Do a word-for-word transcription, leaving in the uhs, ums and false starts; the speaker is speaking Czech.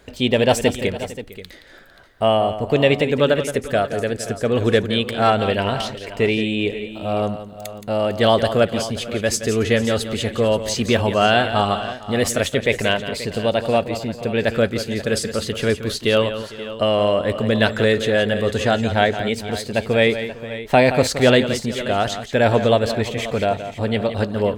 Davida Stipky. Uh, pokud nevíte, kdo byl David Stipka, tak David Stipka byl hudebník a novinář, který uh, uh, dělal takové písničky ve stylu, že měl spíš jako příběhové a měli strašně pěkné. Prostě to byla taková písnička, to byly takové písničky, které si prostě člověk pustil uh, jakoby na klid, že nebyl to žádný hype, nic, prostě takovej fakt jako skvělý písničkář, kterého byla ve skutečně škoda. Hodně, hodně, nebo